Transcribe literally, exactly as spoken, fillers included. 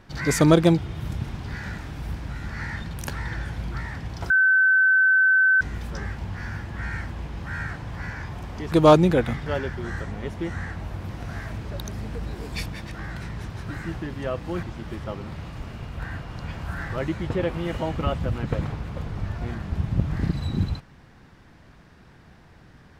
The summer camp. के बाद नहीं काटा वाले पे भी करना है इस पे इसी पे भी आप बोल किसी पे हिसाब में बॉडी पीछे रखनी है, पाँव क्रॉस करना है पहले।